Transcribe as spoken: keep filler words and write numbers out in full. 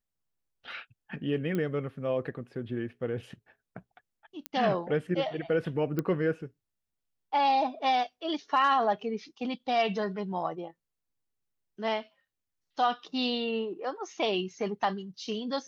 E ele nem lembra no final o que aconteceu direito, parece. Então, Parece que ele, ele parece o Bob do começo. é, é, ele fala que ele, que ele perde a memória, né? Só que eu não sei se ele tá mentindo ou se